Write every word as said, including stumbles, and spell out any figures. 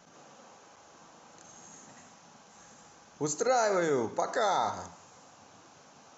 устраиваю пока